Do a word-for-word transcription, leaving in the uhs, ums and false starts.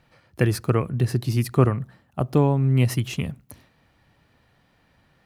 tedy skoro deset tisíc korun, a to měsíčně.